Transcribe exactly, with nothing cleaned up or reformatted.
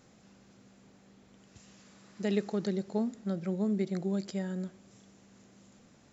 далеко далеко на другом берегу океана